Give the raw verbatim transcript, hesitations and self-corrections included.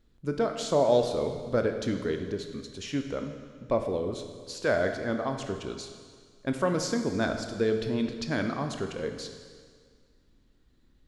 The Dutch saw also, but at too great a distance to shoot them, buffaloes, stags, and ostriches, and from a single nest they obtained ten ostrich eggs.